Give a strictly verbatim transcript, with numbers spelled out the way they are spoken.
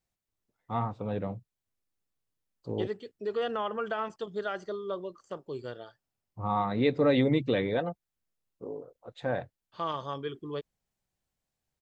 हाँ हाँ समझ रहा हूँ। ये तो देखिए देखो यार, नॉर्मल डांस तो फिर आजकल लगभग सब कोई कर रहा है। हाँ ये थोड़ा यूनिक लगेगा ना, तो अच्छा है। हाँ हाँ बिल्कुल भाई।